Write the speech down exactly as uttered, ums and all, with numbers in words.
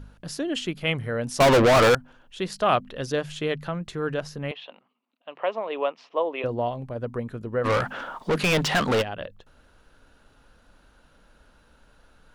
As soon as she came here and saw the water, she stopped as if she had come to her destination, and presently went slowly along by the brink of the river, looking intently at it.